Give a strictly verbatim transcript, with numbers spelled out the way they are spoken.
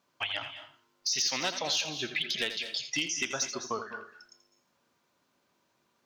Rien. C'est son intention depuis qu'il a dû quitter Sébastopol.